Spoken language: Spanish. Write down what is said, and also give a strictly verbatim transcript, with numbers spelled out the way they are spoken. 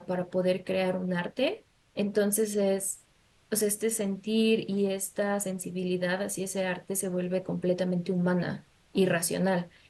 para poder crear un arte. Entonces es, o sea, este sentir y esta sensibilidad hacia ese arte se vuelve completamente humana y racional.